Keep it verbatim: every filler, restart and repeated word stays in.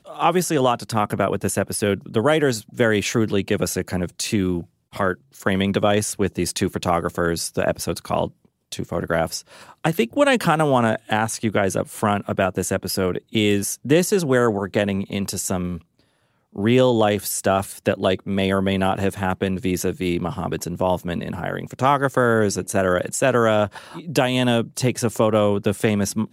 obviously a lot to talk about with this episode. The writers very shrewdly give us a kind of two-part framing device with these two photographers. The episode's called Two Photographs. I think what I kind of want to ask you guys up front about this episode is this is where we're getting into some real life stuff that like may or may not have happened vis-a-vis Mohamed's involvement in hiring photographers, et cetera, et cetera. Diana takes a photo, the famous